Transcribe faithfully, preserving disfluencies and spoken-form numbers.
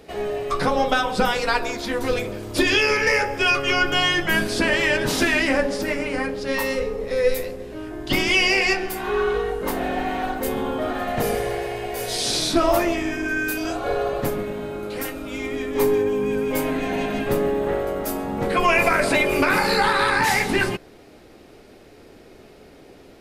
Come on, Mount Zion, I need you really to lift up your name and say and say and say and say, give so you can you. Come on, everybody say, my life is